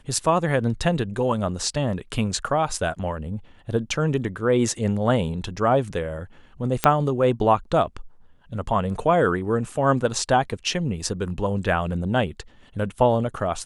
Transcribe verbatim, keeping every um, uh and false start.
His father had intended going on the stand at King's Cross that morning and had turned into Gray's Inn Lane to drive there when they found the way blocked up, and upon inquiry were informed that a stack of chimneys had been blown down in the night and had fallen across